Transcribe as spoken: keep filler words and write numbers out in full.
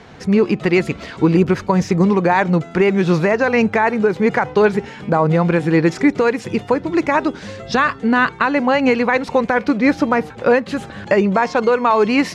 dois mil e treze. O livro ficou em segundo lugar no Prêmio José de Alencar em dois mil e catorze da União Brasileira de Escritores e foi publicado já na Alemanha. Ele vai nos contar tudo isso, mas antes, embaixador Maurício